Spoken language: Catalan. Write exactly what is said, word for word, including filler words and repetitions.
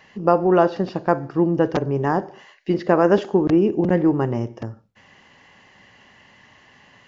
Va volar sense cap rumb determinat fins que va descobrir una llumeneta.